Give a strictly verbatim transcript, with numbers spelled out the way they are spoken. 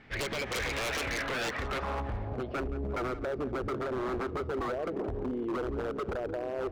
Es que cuando, por ejemplo, das el disco de éxito, y cuando te haces el lugar, y bueno, cuando te trata